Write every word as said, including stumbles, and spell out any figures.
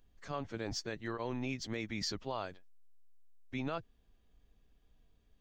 confidence that your own needs may be supplied. Be not